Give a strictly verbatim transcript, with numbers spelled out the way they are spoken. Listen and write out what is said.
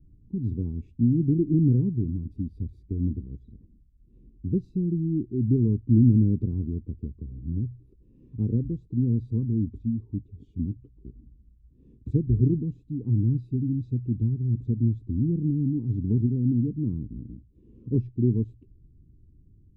Chuť zvláštní byly i mravy na císařském dvoře. Veselí bylo tlumené právě tak jako hněv a radost měla slabou příchuť smutku. Před hrubostí a násilím se tu dávala přednost mírnému a zdvořilému jednání. Ošklivost